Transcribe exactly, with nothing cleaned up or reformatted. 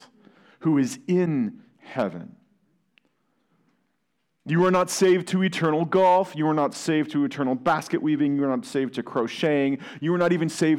who is in heaven. You are not saved to eternal golf. You are not saved to eternal basket weaving. You are not saved to crocheting. You are not even saved